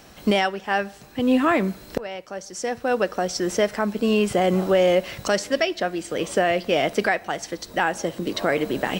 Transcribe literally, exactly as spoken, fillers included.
Now we have a new home. We're close to Surf World, we're close to the surf companies, and we're close to the beach, obviously. So yeah, it's a great place for uh, Surfing Victoria to be based.